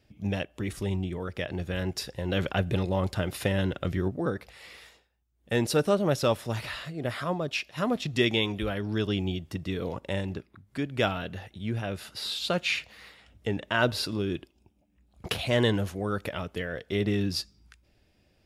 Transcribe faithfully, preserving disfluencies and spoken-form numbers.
met briefly in New York at an event, and I've I've been a longtime fan of your work. And so I thought to myself, like, you know, how much how much digging do I really need to do? And good God, you have such an absolute canon of work out there. It is